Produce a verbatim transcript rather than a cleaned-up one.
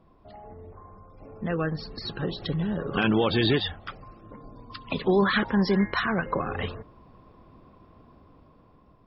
No one's supposed to know. And what is it? It all happens in Paraguay.